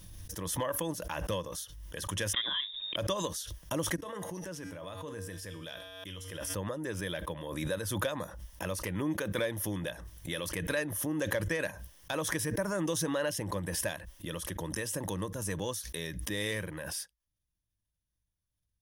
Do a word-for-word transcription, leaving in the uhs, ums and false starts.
nuestros smartphones a todos. ¿Escuchas? A todos. A los que toman juntas de trabajo desde el celular y los que las toman desde la comodidad de su cama. A los que nunca traen funda y a los que traen funda cartera. A los que se tardan dos semanas en contestar y a los que contestan con notas de voz eternas.